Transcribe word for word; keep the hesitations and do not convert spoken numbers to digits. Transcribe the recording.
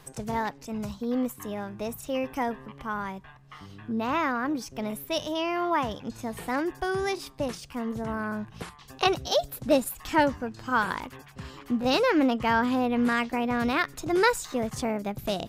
developed in the hemocele of this here copepod. Now I'm just gonna sit here and wait until some foolish fish comes along and eats this copepod. Then I'm gonna go ahead and migrate on out to the musculature of the fish.